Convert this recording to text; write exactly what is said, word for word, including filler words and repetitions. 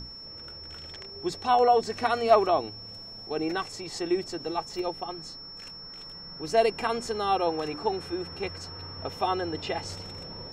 Was Paolo Di Canio wrong when he Nazi saluted the Lazio fans? Was Eric Cantona wrong when he kung fu kicked a fan in the chest?